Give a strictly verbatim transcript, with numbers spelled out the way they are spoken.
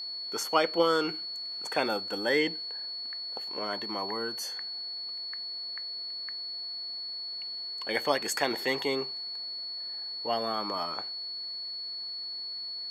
The swipe one is kind of delayed when I do my words. Like I feel like it's kind of thinking while I'm uh,